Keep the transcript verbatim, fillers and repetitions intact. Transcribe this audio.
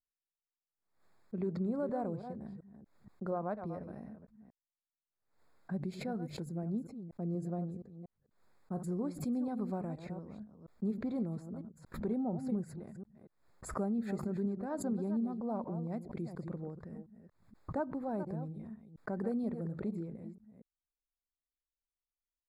Людмила Дорохина. Глава первая. Обещал ведь позвонить, а не звонит. От злости меня выворачивало. Не в переносном, в прямом смысле. Склонившись над унитазом, я не могла унять приступ рвоты. Так бывает у меня, когда нервы на пределе.